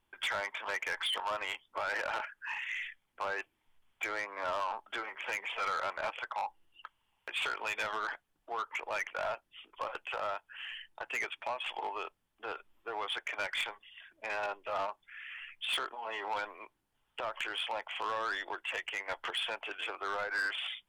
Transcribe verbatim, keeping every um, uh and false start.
trying to make extra money by uh, by doing uh, doing things that are unethical. It certainly never worked like that, but uh, I think it's possible that, that there was a connection, and uh, certainly when doctors like Ferrari were taking a percentage of the riders'